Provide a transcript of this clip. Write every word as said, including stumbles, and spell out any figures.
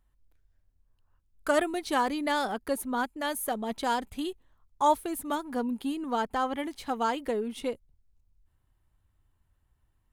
કર્મચારીના અકસ્માતના સમાચારથી ઓફિસમાં ગમગીન વાતાવરણ છવાઈ ગયું છે.